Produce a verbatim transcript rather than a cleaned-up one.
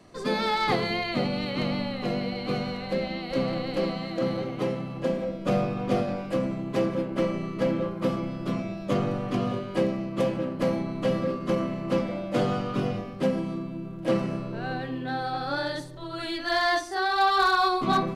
En el espull de salva